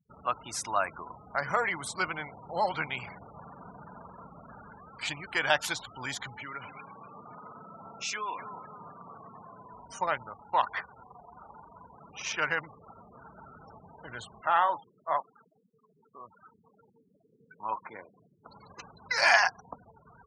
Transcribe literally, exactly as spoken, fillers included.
Bucky Sligo. I heard he was living in Alderney. Can you get access to police computer? Sure. Find the fuck. Shut him and his pals up. Okay.